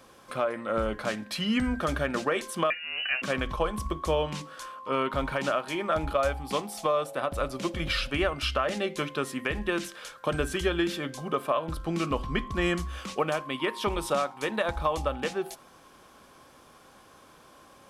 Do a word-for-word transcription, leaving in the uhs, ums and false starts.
kein, äh, kein Team, kann keine Raids machen, keine Coins bekommen, äh, kann keine Arenen angreifen, sonst was. Der hat es also wirklich schwer und steinig. Durch das Event jetzt konnte er sicherlich äh, gute Erfahrungspunkte noch mitnehmen. Und er hat mir jetzt schon gesagt, wenn der Account dann Level